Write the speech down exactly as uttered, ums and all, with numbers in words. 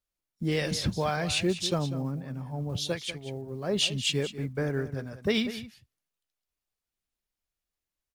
Yes, why should someone in a homosexual relationship be better than a thief?